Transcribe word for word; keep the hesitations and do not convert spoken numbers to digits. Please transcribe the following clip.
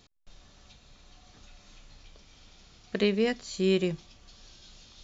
привет сири